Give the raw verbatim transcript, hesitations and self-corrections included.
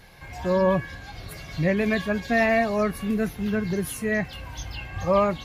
तो मेले में चलते हैं और सुंदर सुंदर दृश्य और